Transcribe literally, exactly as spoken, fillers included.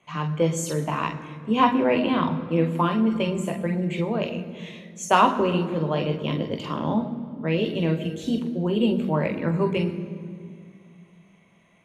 have this or that. Be happy right now. You know, find the things that bring you joy. Stop waiting for the light at the end of the tunnel, right? You know, if you keep waiting for it, you're hoping